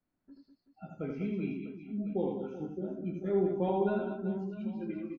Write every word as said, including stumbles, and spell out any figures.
Afegiu-hi un pols de sucre i feu-ho coure uns quinze minuts.